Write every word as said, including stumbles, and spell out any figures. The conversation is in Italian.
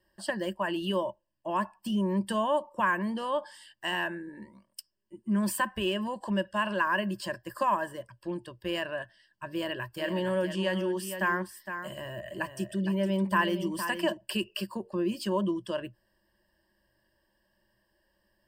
dai quali io ho attinto quando ehm, non sapevo come parlare di certe cose, appunto per avere la terminologia, la terminologia giusta, giusta eh, l'attitudine, l'attitudine mentale giusta, che, che, che come vi dicevo ho dovuto ripetere